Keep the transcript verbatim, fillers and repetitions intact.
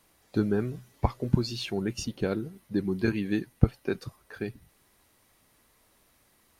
De même, par composition lexicale, des mots dérivés peuvent être créés.